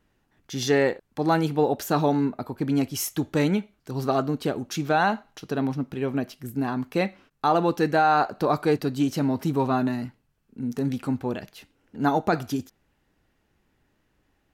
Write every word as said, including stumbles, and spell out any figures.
Čiže podľa nich bol obsahom ako keby nejaký stupeň toho zvládnutia učiva, čo teda možno prirovnať k známke, alebo teda to, ako je to dieťa motivované ten výkon podať. Naopak deti